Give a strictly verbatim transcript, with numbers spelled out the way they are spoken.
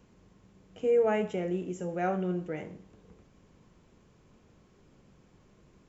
K Y Jelly is a well known brand